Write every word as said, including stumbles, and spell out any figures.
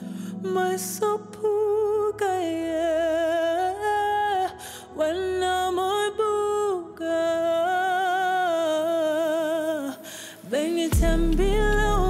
my sapugaye wena moibuga bengi tembilo